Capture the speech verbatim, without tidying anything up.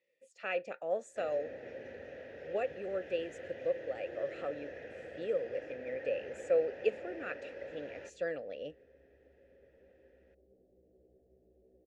It's tied to also what your days could look like or how you could feel within your days. So if we're not talking externally,